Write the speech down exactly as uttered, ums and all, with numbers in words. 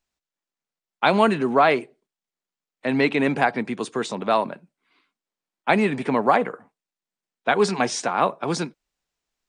I wanted to write and make an impact in people's personal development. I needed to become a writer. That wasn't my style. I wasn't